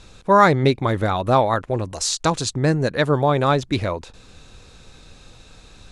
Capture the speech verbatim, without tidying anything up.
For I make my vow thou art one of the stoutest men that ever mine eyes beheld.